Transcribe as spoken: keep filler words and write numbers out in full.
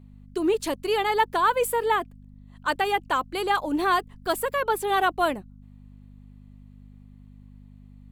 तुम्ही छत्री आणायला का विसरलात? आता या तापलेल्या उन्हात कसं काय बसणार आपण?